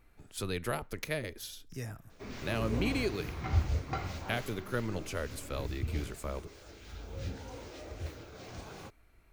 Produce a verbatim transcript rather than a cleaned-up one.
So they dropped the case. Yeah. Now, immediately after the criminal charges fell, the accuser filed